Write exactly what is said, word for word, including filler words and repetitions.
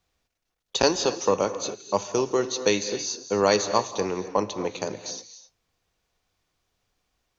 Tensor products of Hilbert spaces arise often in quantum mechanics.